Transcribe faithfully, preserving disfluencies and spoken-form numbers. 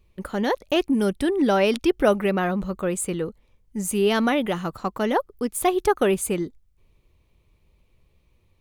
খনত এক নতুন লয়েল্টী প্ৰগ্ৰেম আৰম্ভ কৰিছিলো যিয়ে আমাৰ গ্ৰাহকসকলক উৎসাহিত কৰিছিল।